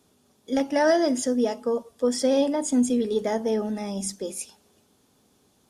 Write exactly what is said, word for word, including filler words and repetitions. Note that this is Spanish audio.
La clave del zodiaco posee la sensibilidad de una especie.